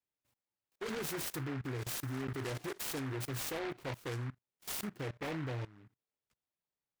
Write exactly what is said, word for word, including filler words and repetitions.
Irresistible Bliss wurde der Hitsingles of Soul Coughing "Super Bonbon".